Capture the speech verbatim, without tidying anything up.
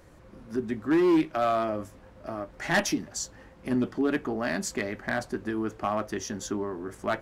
The degree of uh, patchiness in the political landscape has to do with politicians who are reflecting